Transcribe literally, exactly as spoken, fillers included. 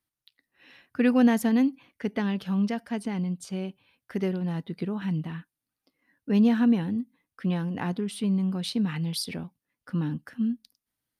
그리고 나서는 그 땅을 경작하지 않은 채 그대로 놔두기로 한다. 왜냐하면 그냥 놔둘 수 있는 것이 많을수록 그만큼